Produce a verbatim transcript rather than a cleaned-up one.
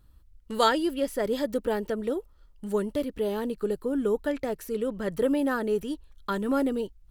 వాయువ్య సరిహద్దు ప్రాంతంలో ఒంటరి ప్రయాణీకులకు లోకల్ టాక్సీలు భద్రమేనా అనేది అనుమానమే.